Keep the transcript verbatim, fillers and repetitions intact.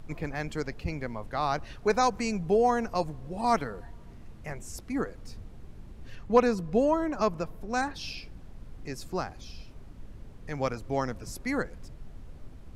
can enter the kingdom of God without being born of water and spirit. What is born of the flesh is flesh, and what is born of the Spirit